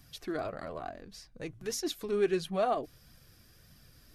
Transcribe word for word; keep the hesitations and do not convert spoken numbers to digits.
throughout our lives. Like, this is fluid as well.